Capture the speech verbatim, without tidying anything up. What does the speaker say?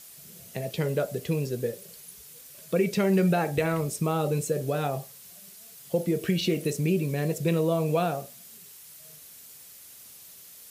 and I turned up the tunes a bit. But he turned them back down, smiled, and said, "Wow, hope you appreciate this meeting, man. It's been a long while."